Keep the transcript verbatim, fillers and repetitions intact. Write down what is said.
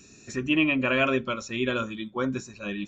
que se tienen que encargar de perseguir a los delincuentes es la